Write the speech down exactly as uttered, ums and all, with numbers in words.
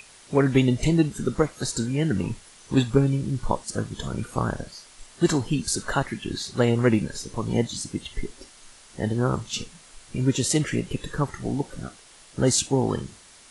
What had been intended for the breakfast of the enemy was burning in pots over tiny fires. Little heaps of cartridges lay in readiness upon the edges of each pit, and an armchair, in which a sentry had kept a comfortable lookout, lay sprawling,